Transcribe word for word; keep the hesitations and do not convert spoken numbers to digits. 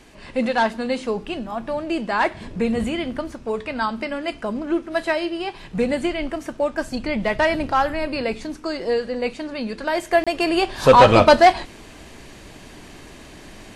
International ने show की। Not only that, Benazir income support के नाम पे इन्होंने कम लूट मचाई हुई है। बेनजीर इनकम सपोर्ट का सीक्रेट डाटा ये निकाल रहे हैं अभी इलेक्शंस को इलेक्शंस में यूटिलाइज करने के लिए। आपको पता है